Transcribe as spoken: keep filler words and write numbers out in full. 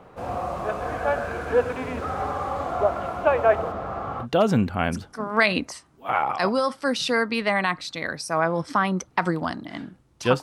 A dozen times. Great. Wow. I will for sure be there next year, so I will find everyone and talk just